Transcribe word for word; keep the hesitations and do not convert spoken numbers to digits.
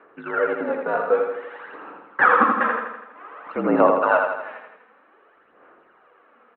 or anything like that, but certainly help that.